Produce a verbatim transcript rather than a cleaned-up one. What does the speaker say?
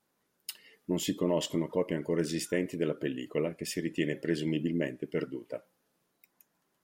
Non si conoscono copie ancora esistenti della pellicola, che si ritiene presumibilmente perduta.